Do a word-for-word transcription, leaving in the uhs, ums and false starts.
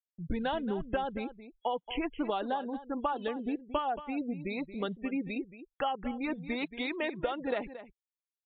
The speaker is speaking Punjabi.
ਬਿਨਾਂ ਨੋਟਾਂ ਦੇ ਔਖੇ ਸਵਾਲਾਂ ਨੂੰ ਸੰਭਾਲਣ ਦੀ ਭਾਰਤੀ ਵਿਦੇਸ਼ ਮੰਤਰੀ ਦੀ ਕਾਬਲੀਅਤ ਦੇਖ ਕੇ ਮੈਂ ਦੰਗ ਰਹਿ